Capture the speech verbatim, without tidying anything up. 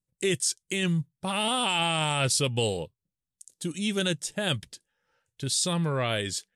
It's impossible to even attempt to summarize